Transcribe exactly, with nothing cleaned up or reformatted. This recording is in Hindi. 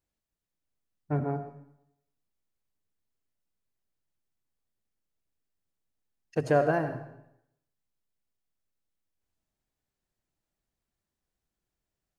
हाँ हाँ। अच्छा ज्यादा है।